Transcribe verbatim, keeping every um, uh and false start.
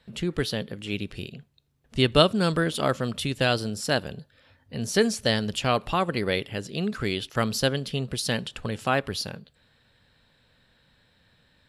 two percent of G D P. The above numbers are from two thousand seven, and since then the child poverty rate has increased from seventeen percent to twenty-five percent.